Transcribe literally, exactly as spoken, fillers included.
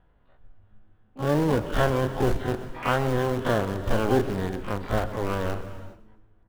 Many of Penrith's districts are named then that originate from that area.